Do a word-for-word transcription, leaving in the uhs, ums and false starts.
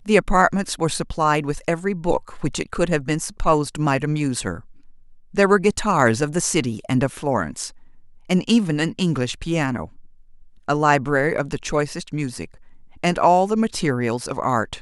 The apartments were supplied with every book which it could have been supposed might amuse her. There were guitars of the city and of Florence, and even an English piano, a library of the choicest music, and all the materials of art.